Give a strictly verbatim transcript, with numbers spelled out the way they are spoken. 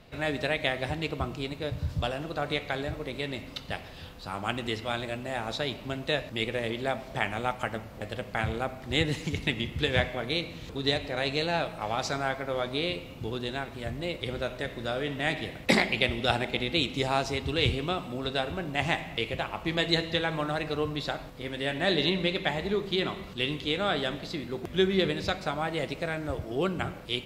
නෑ විතරයි කෑ ගහන්නේ එක මං කියන එක බලන්නකො තව ටිකක් කල් යනකොට ඒ කියන්නේ දැන් සාමාන්‍ය දේශපාලන ගන්න ආසයි ඉක්මනට මේකට ඇවිල්ලා පැනලා කඩ පැතට පැනලා නේද කියන්නේ විප්ලවයක් වගේ උදයක් කරයි කියලා අවාසනාවකට වගේ බොහෝ දෙනා කියන්නේ එහෙම තත්ත්වයක් උදා වෙන්නේ නැහැ කියලා. ඒ කියන්නේ උදාහරණයක් ඇටියට ඉතිහාසය තුල එහෙම මූලධර්ම නැහැ. ඒකට අපි මැදිහත් වෙලා මොන හරි කරොම් මිසක් එහෙම දෙයක් නැහැ. ලෙනින් මේක පැහැදිලිව කියනවා. ලෙනින් කියනවා යම්කිසි ලොකු විප්ලවීය වෙනසක් සමාජයේ ඇති කරන්න ඕන නම්